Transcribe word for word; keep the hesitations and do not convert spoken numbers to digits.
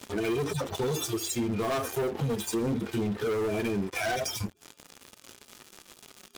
When I looked up close, this team got four points in between Carolina and the Pats.